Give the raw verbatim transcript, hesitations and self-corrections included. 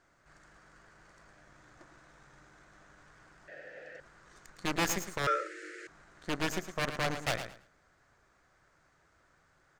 Q basic for Q basic four point five.